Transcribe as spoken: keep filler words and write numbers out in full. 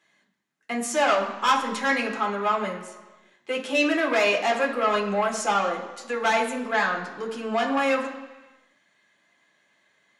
And so, often turning upon the Romans, they came in array ever growing more solid, to the rising ground, looking one way over